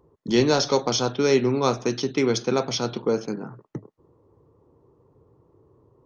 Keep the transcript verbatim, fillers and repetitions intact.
Jende asko pasatu da Irungo gaztetxetik bestela pasatuko ez zena.